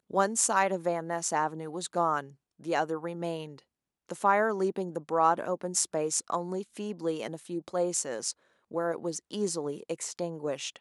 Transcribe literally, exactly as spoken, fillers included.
One side of Van Ness Avenue was gone, the other remained, the fire leaping the broad open space only feebly in a few places, where it was easily extinguished.